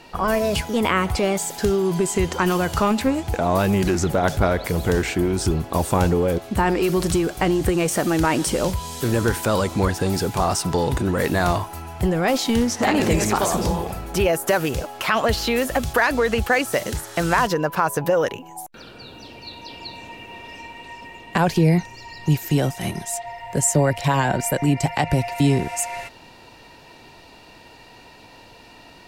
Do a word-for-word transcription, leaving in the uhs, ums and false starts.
artist, be an actress. To visit another country. All I need is a backpack and a pair of shoes and I'll find a way. That I'm able to do anything I set my mind to. I've never felt like more things are possible than right now. In the right shoes, anything's possible. D S W, countless shoes at brag-worthy prices. Imagine the possibilities. Out here, we feel things. The sore calves that lead to epic views.